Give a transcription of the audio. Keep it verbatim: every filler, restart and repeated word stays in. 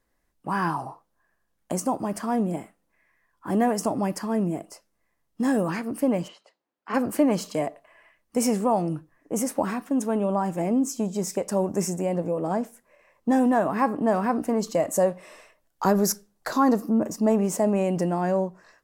Wow, it's not my time yet. I know it's not my time yet. No, I haven't finished. I haven't finished yet. This is wrong. Is this what happens when your life ends? You just get told this is the end of your life? No, no, I haven't, no, I haven't finished yet. So I was kind of maybe semi in denial,